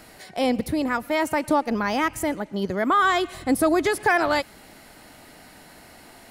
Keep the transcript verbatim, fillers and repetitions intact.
And between how fast I talk and my accent, like neither am I. And so we're just kind of like,